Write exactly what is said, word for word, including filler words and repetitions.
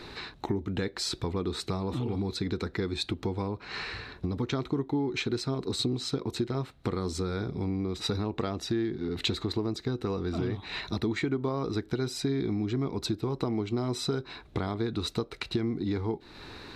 klub Dex Pavla Dostála v Olomouci, kde také vystupoval. Na počátku roku šedesát osm se ocitá v Praze, on sehnal práci v československé televizi ano. a to už je doba, ze které si můžeme ocitovat a možná se právě dostat k těm jeho